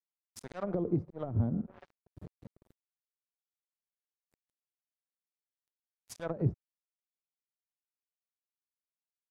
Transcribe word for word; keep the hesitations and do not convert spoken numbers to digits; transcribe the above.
Sekarang kalau istilahan, secara istilah,